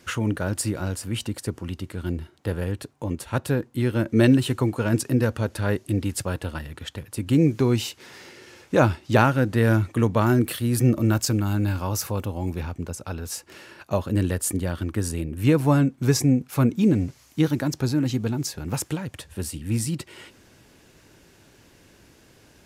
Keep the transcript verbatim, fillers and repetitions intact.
Schon galt sie als wichtigste Politikerin der Welt und hatte ihre männliche Konkurrenz in der Partei in die zweite Reihe gestellt. Sie ging durch ja, Jahre der globalen Krisen und nationalen Herausforderungen. Wir haben das alles auch in den letzten Jahren gesehen. Wir wollen wissen von Ihnen, Ihre ganz persönliche Bilanz hören. Was bleibt für Sie? Wie sieht